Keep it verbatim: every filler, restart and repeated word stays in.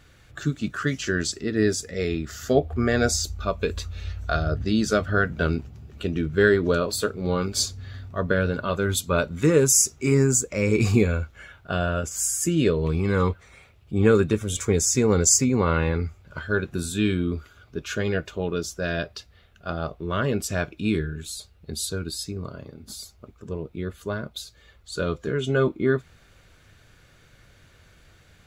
Kooky Creatures. It is a folk menace puppet. Uh, these I've heard done can do very well. Certain ones are better than others, but this is a uh, uh, seal. You know, you know the difference between a seal and a sea lion. I heard at the zoo, the trainer told us that uh, lions have ears, and so do sea lions, like the little ear flaps. So if there's no ear